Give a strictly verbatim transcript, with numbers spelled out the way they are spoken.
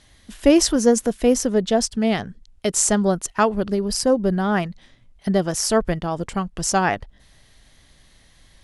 Face was as the face of a just man, its semblance outwardly was so benign, and of a serpent all the trunk beside.